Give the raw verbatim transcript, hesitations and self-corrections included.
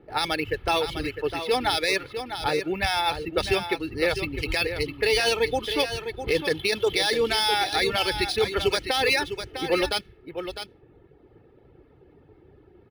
ha manifestado su disposición a ver alguna situación que pudiera significar entrega de recursos, entendiendo que hay una hay una restricción presupuestaria y por lo tanto y por lo tanto